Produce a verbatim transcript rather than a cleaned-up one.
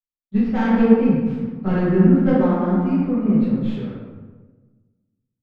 Lütfen bekleyin. Aradığınızla bağlantıyı kurmaya çalışıyorum.